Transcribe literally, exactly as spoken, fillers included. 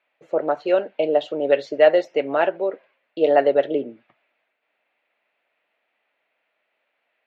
Formación en las universidades de Marburg y en la de Berlín.